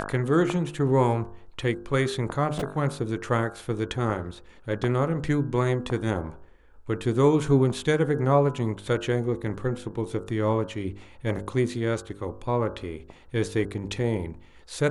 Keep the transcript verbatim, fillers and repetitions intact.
Conversions to Rome take place in consequence of the tracts for the times. I do not impute blame to them, but to those who, instead of acknowledging such Anglican principles of theology and ecclesiastical polity as they contain, set